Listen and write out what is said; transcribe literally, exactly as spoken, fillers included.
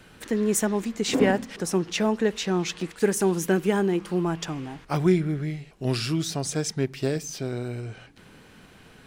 Ten niesamowity świat to są ciągle książki, które są wznawiane i tłumaczone. Ah oui, oui, oui. On joue sans cesse mes pièces. Euh...